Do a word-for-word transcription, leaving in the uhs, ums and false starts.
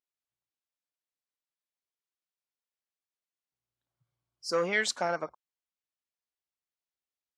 So here's kind of a